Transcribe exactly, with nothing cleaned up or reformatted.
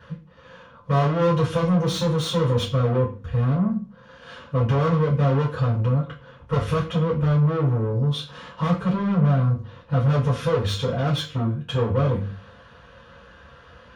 While you are defending the civil service by your pen, adorning it by your conduct, perfecting it by your rules, how could any man have had the face to ask you to a wedding?